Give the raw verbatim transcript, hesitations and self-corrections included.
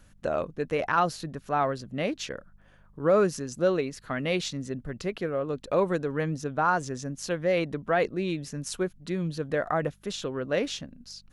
though, that they ousted the flowers of nature. Roses, lilies, carnations in particular looked over the rims of vases and surveyed the bright leaves and swift dooms of their artificial relations.